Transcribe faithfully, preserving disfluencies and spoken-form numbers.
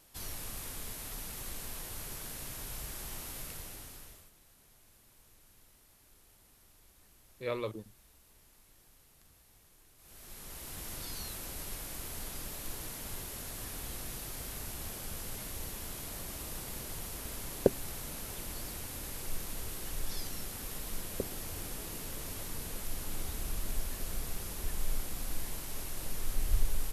يلا بينا.